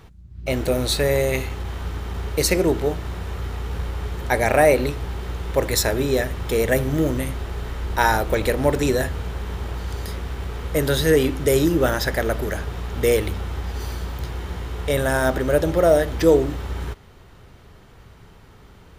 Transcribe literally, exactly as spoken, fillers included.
Entonces ese grupo agarra a Ellie porque sabía que era inmune a cualquier mordida. Entonces de, de ahí iban a sacar la cura de Ellie. En la primera temporada, Joel